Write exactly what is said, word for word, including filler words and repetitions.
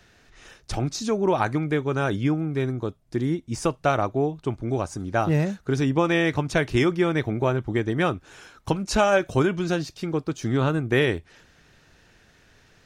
정치적으로 악용되거나 이용되는 것들이 있었다라고 좀 본 것 같습니다. 예. 그래서 이번에 검찰개혁위원회 공고안을 보게 되면 검찰권을 분산시킨 것도 중요하는데